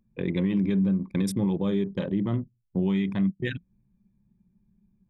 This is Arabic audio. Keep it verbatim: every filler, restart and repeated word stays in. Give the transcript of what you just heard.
جميل جدا، كان اسمه الأبيض تقريبا، وكان فيها